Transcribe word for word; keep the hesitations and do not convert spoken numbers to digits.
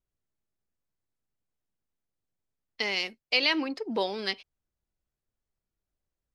É, ele é muito bom, né?